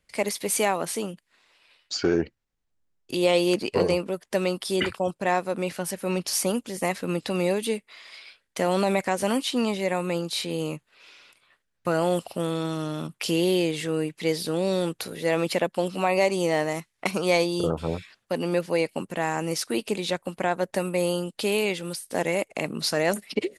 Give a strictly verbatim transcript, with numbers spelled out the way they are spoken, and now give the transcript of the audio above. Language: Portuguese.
que era especial, assim. Sei. E aí ele, eu Ó, lembro também que ele comprava, minha infância foi muito simples, né? Foi muito humilde. Então na minha casa não tinha geralmente pão com queijo e presunto. Geralmente era pão com margarina, né? E aí, aham, quando meu avô ia comprar Nesquik, ele já comprava também queijo, mussare... é, mussarela,